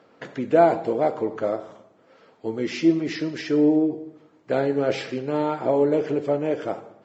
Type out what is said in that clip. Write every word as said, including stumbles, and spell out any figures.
מקפידה התורה כל כך, הוא משיב משום שהוא, דהיינו השכינה ההולך לפניך,